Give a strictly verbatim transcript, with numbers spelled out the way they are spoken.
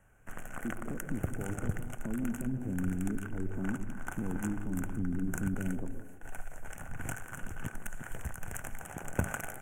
別急勿過急，可以增強免疫系統，無預防傳染性病毒。